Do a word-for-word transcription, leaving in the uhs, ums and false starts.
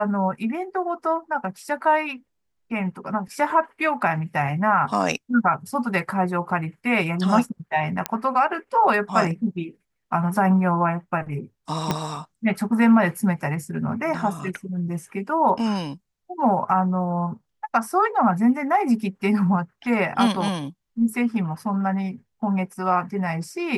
あの、イベントごと、なんか記者会見とか、なんか記者発表会みたいな、はい。なんか外で会場を借りてやりはい。ますみたいなことがあると、やっぱはい。り日々、あの残業はやっぱり、あね、直前まで詰めたりするのであ、発生なる。するんですけど、うん。でも、あの、なんかそういうのが全然ない時期っていうのもあって、うん、あと、うん。新製品もそんなに今月は出ないし、